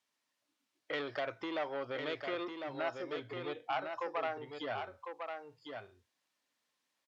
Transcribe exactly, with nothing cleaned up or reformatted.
El cartílago de Meckel nace del primer arco branquial.